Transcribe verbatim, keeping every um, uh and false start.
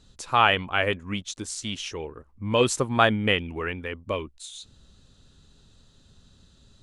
time I had reached the seashore, most of my men were in their boats.